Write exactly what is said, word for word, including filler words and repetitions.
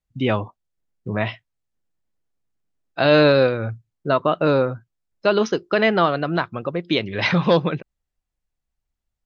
เดียวถูกไหมเออเราก็เออก็รู้สึกก็แน่นอนว่าน้ำหนักมันก็ไม่เปลี่ยนอยู่แล้ว